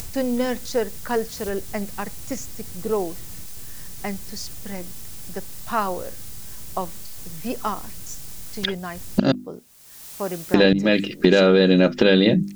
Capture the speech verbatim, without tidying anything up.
to nurture cultural and artistic growth, and to spread the power of the arts to unite people for a brighter future. El animal que esperaba ver en Australia.